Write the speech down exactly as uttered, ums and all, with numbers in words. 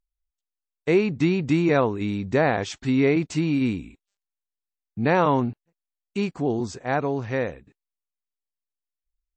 addle-pate. Noun equals addle head.